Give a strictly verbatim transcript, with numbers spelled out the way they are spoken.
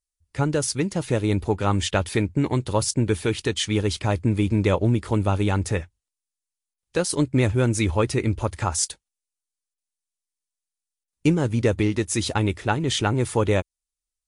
kann das Winterferienprogramm stattfinden und Drosten befürchtet Schwierigkeiten wegen der Omikron-Variante. Das und mehr hören Sie heute im Podcast. Immer wieder bildet sich eine kleine Schlange vor der